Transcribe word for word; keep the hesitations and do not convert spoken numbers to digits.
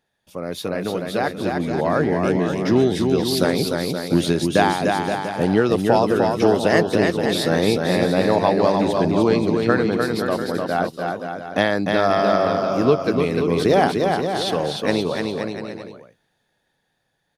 And I said, I know exactly who you are. Your name is Jules Vilsaint, who's his dad, and you're the father of Jules Anthony Vilsaint, and I know how well he's been doing in tournaments and stuff like that. And uh, he looked at me and he goes, yeah, yeah. So anyway, anyway.